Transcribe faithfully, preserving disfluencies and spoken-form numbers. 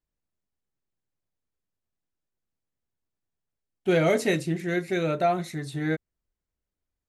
对，而且其实这个当时其实。